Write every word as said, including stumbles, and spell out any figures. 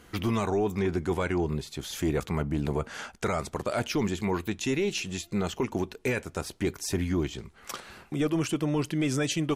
международные договоренности в сфере автомобильного транспорта. О чем здесь может идти речь? Насколько вот этот аспект серьезен? Я думаю, что это может иметь значение